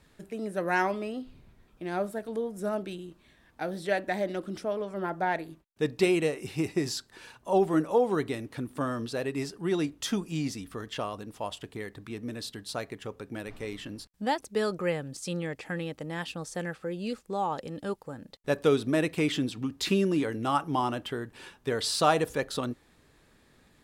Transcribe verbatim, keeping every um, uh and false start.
The things around me, you know, I was like a little zombie. I was drugged. I had no control over my body. The data is over and over again confirms that it is really too easy for a child in foster care to be administered psychotropic medications. That's Bill Grimm, senior attorney at the National Center for Youth Law in Oakland. That those medications routinely are not monitored. There are side effects on